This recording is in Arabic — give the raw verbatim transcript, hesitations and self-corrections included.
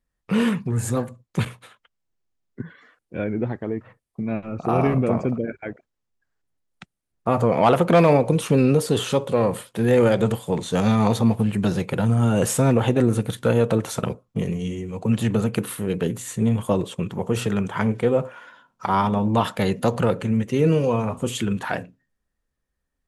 بالظبط. يعني ضحك عليك، كنا اه صغيرين بقى نصدق طبعا. اي حاجه. اه طبعا، وعلى فكرة انا ما كنتش من الناس الشاطرة في ابتدائي واعدادي خالص، يعني انا اصلا ما كنتش بذاكر. انا السنة الوحيدة اللي ذاكرتها هي تالتة ثانوي، يعني ما كنتش بذاكر في بقية السنين خالص. كنت بخش الامتحان كده على الله، حكاية اقرأ كلمتين واخش الامتحان.